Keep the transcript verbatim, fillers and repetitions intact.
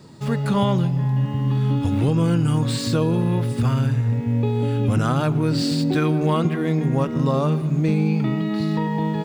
Recalling a woman oh so fine, when I was still wondering what love means.